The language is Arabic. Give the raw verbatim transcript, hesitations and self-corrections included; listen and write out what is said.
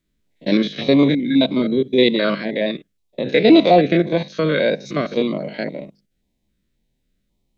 يعني مش محتاج منك مجهود ذهني أو حاجة يعني. أنت كأنك قاعد كده تروح تتفرج تسمع فيلم أو حاجة يعني.